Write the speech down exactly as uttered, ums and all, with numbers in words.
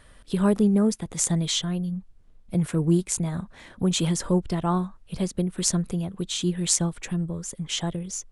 He hardly knows that the sun is shining, and for weeks now, when she has hoped at all, it has been for something at which she herself trembles and shudders.